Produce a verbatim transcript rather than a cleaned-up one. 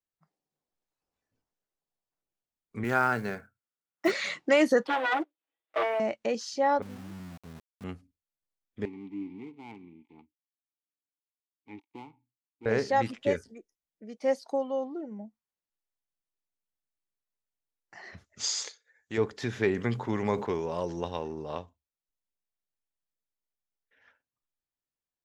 Yani. Neyse tamam. Eee, eşya Hıh. Benim değil vermeyeceğim. Eşya? Ve Eşya bitki. vites vi vites kolu olur mu? Yok, tüfeğimin kurma kolu. Allah Allah.